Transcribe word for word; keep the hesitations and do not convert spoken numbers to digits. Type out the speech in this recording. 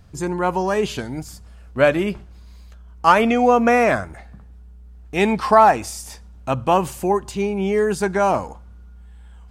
in Revelations. Ready? I knew a man in Christ above fourteen years ago,